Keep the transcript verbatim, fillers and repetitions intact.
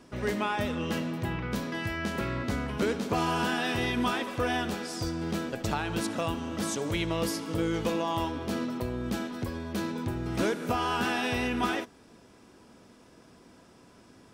Every mile. Goodbye, my friends. The time has come, so we must move along. Goodbye, my